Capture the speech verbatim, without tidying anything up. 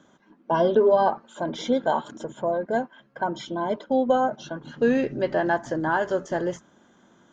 Baldur von Schirach zufolge kam Schneidhuber schon früh mit der nationalsozialistischen